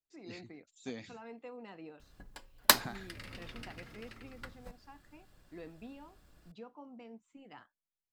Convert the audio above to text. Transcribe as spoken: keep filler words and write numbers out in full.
Silencio. Sí. Solamente un adiós. Y resulta que estoy escribiendo ese mensaje, lo envío, yo convencida